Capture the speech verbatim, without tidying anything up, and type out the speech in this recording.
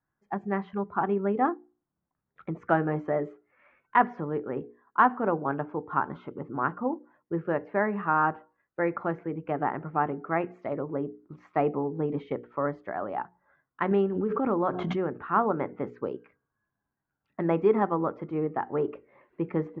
as National Party leader? And ScoMo says, absolutely. I've got a wonderful partnership with Michael. We've worked very hard, very closely together and provided great stable leadership for Australia. I mean, we've got a lot to do in Parliament this week. And they did have a lot to do that week because